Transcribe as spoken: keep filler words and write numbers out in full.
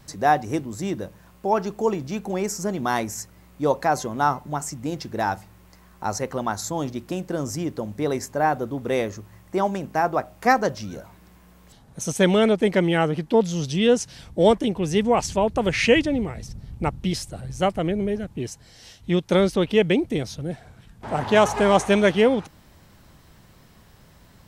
velocidade reduzida pode colidir com esses animais e ocasionar um acidente grave. As reclamações de quem transitam pela estrada do Brejo têm aumentado a cada dia. Essa semana eu tenho caminhado aqui todos os dias. Ontem, inclusive, o asfalto estava cheio de animais na pista, exatamente no meio da pista. E o trânsito aqui é bem intenso, né? Aqui nós temos aqui o